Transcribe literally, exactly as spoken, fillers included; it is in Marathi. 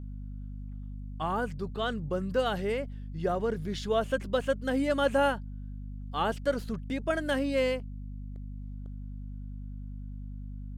आज दुकान बंद आहे यावर विश्वासच बसत नाहीये माझा! आज तर सुट्टी पण नाहीये.